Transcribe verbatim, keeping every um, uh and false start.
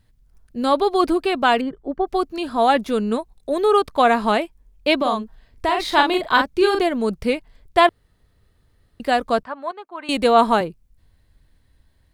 নববধূকে বাড়ির উপপত্নী হওয়ার জন্য অনুরোধ করা হয় এবং তার স্বামীর আত্মীয়দের মধ্যে তার ভূমিকার কথা মনে করিয়ে দেওয়া হয়।